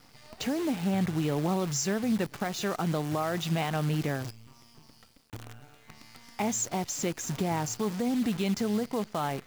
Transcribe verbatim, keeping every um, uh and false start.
Turn the hand wheel while observing the pressure on the large manometer. S F six gas will then begin to liquefy,